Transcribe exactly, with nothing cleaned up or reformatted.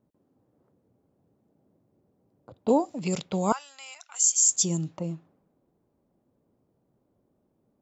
кто виртуальные ассистенты